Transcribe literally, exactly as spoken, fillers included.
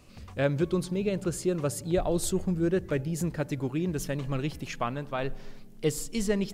Ähm, wird uns mega interessieren, was ihr aussuchen würdet bei diesen Kategorien. Das fände ich mal richtig spannend, weil es ist ja nicht